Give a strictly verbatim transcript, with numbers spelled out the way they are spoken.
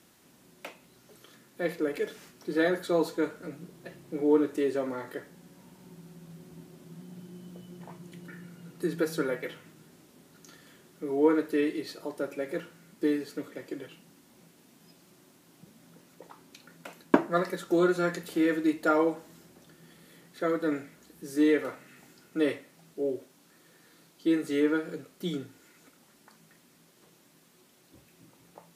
Echt lekker. Het is eigenlijk zoals je een, een gewone thee zou maken. Het is best wel lekker. Een gewone thee is altijd lekker. Deze is nog lekkerder. Welke score zou ik het geven, die Tao? Ik zou het een zeven. Nee, oh. Geen zeven, een tien.